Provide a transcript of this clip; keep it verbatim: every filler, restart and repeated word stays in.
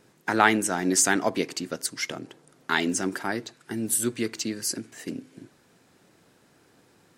Alleinsein ist ein objektiver Zustand, Einsamkeit ein subjektives Empfinden.